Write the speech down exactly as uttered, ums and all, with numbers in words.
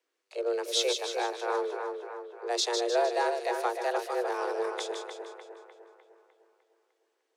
כאילו נפשית אחרי הטראומה, ושאני לא יודעת איפה הטלפון והארנק שלי.